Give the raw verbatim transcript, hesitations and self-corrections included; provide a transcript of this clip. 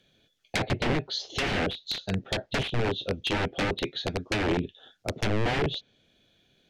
Academics, theorists, and practitioners of geopolitics have agreed upon no